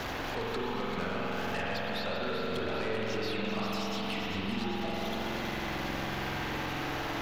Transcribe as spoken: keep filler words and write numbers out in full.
Autocollecteur est responsable de la réalisation artistique du musée.